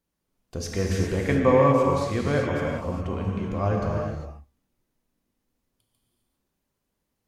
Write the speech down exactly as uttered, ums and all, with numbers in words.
Das Geld für Beckenbauer floss hierbei auf ein Konto in Gibraltar.